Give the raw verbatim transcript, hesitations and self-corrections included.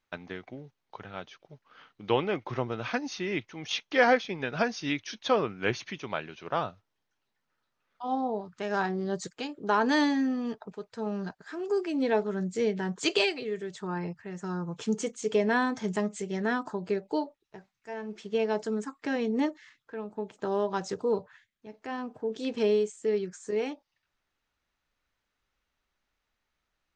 만들고 그래가지고 너는 그러면 한식 좀 쉽게 할 수 있는 한식 추천 레시피 좀 알려줘라. 어, 내가 알려줄게. 나는 보통 한국인이라 그런지 난 찌개류를 좋아해. 그래서 뭐 김치찌개나 된장찌개나 거기에 꼭 약간 비계가 좀 섞여 있는 그런 고기 넣어가지고 약간 고기 베이스 육수에